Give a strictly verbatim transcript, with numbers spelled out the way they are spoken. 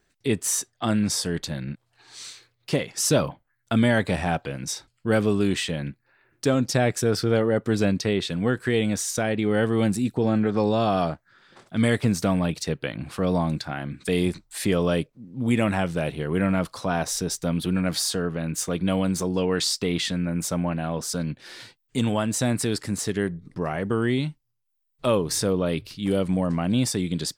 It's uncertain. Okay, so America happens. Revolution. Don't tax us without representation. We're creating a society where everyone's equal under the law. Americans don't like tipping for a long time. They feel like we don't have that here. We don't have class systems. We don't have servants. Like no one's a lower station than someone else. And in one sense, it was considered bribery. Oh, so like you have more money, so you can just